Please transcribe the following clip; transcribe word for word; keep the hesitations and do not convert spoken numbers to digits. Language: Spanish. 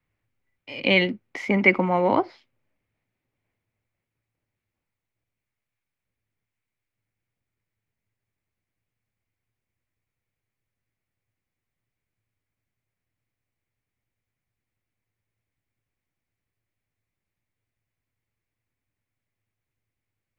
¿Él siente como vos?